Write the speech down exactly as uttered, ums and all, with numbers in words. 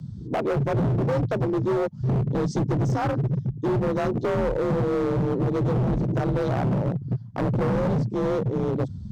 varios, varios elementos, ha permitido eh, sintetizar y por lo tanto eh, lo que queremos manifestarle a los, a los proveedores que eh, los